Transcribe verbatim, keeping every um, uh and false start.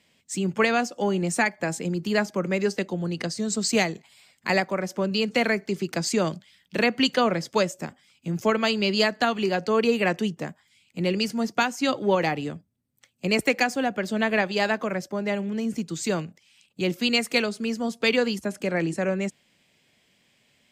sin pruebas o inexactas emitidas por medios de comunicación social, a la correspondiente rectificación, réplica o respuesta, en forma inmediata, obligatoria y gratuita, en el mismo espacio u horario. En este caso, la persona agraviada corresponde a una institución, y el fin es que los mismos periodistas que realizaron este